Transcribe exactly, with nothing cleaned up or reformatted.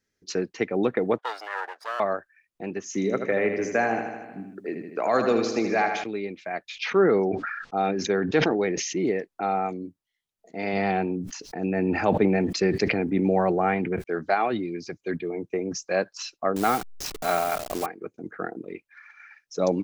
to take a look at what those narratives are and to see, okay, does that, are those things actually in fact true? Uh, is there a different way to see it? Um, and and then helping them to, to kind of be more aligned with their values if they're doing things that are not uh, aligned with them currently. So